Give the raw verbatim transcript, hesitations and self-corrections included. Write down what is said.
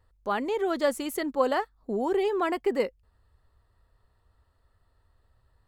பன்னீர் ரோஜா season போல ஊரே மணக்குது.